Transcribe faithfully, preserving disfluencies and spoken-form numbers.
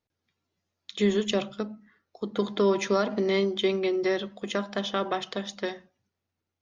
Жүзү чаркып, куттуктоочулар менен жеңгендер кучакташа башташты.